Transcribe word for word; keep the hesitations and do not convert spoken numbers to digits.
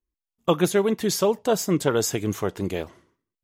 Agus ar bhain tú soltas an turas ag an Phort an Gael?